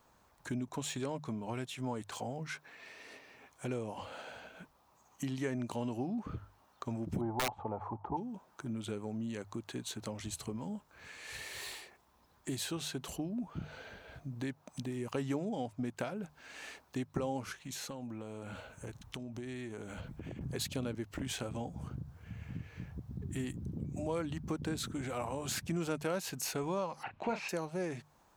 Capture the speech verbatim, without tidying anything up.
que nous considérons comme relativement étrange. Alors, il y a une grande roue, comme vous pouvez voir sur la photo, que nous avons mis à côté de cet enregistrement. Et sur cette roue, des, des rayons en métal, des planches qui semblent être tombées. Est-ce qu'il y en avait plus avant ? Et moi, l'hypothèse que j'ai... Alors, ce qui nous intéresse, c'est de savoir à quoi servait